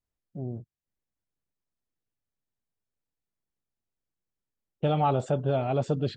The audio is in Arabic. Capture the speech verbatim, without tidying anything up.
مم. كلام على سد على سد